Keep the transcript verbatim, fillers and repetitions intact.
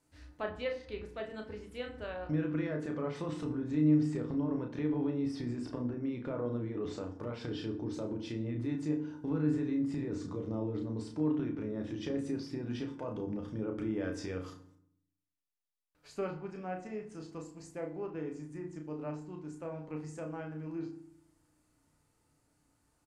поддержки господина президента. Мероприятие прошло с соблюдением всех норм и требований в связи с пандемией коронавируса. Прошедшие курс обучения дети выразили интерес к горнолыжному спорту и принять участие в следующих подобных мероприятиях. Что ж, будем надеяться, что спустя годы эти дети подрастут и станут профессиональными лыжниками.